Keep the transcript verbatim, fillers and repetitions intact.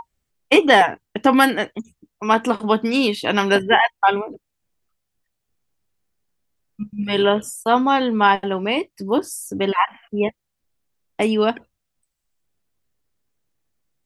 ايه ده؟ طب ما ما تلخبطنيش، انا ملزقه المعلومات. ملصمه المعلومات، بص بالعافيه. ايوه.